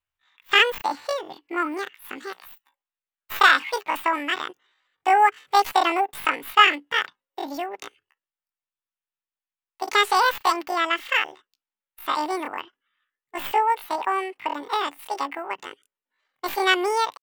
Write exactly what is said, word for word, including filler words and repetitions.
Fanns det hur många som helst. Särskilt på sommaren. Då växte de upp som svampar ur jorden. Det kanske är stängt i alla fall, sa Elinor och såg sig om på den ödsliga gården med sina mer